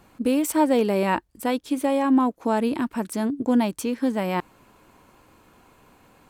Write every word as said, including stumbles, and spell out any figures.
बे साजायलाया जायखिजाया मावख'आरि आफादजों गनायथि होजाया।